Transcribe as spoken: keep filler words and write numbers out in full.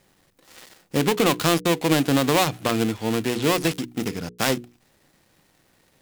え僕の感想コメントなどは番組ホームページをぜひ見てください。